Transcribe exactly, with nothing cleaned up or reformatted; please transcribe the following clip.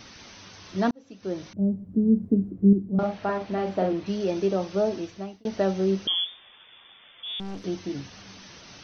Number sequence S two six eight one five nine seven D and date of birth is nineteenth February two thousand eighteen.